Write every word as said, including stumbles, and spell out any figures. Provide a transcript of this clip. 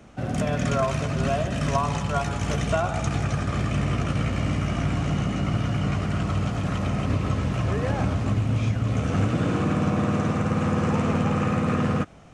Fans relative today, launch rapid trip stop. Where you at?